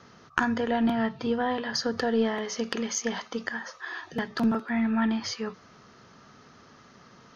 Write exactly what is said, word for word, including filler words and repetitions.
Ante la negativa de las autoridades eclesiásticas, la tumba permaneció